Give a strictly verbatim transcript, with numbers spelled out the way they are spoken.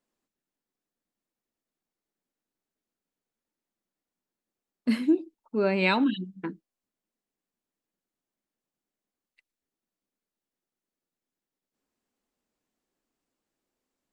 Vừa héo mà.